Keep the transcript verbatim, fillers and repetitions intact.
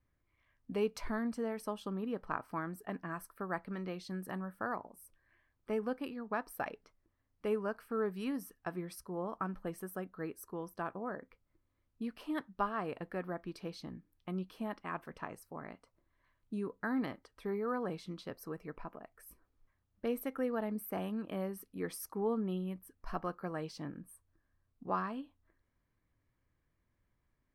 They turn to their social media platforms and ask for recommendations and referrals. They look at your website. They look for reviews of your school on places like great schools dot org. You can't buy a good reputation, and you can't advertise for it. You earn it through your relationships with your publics. Basically, what I'm saying is your school needs public relations. Why?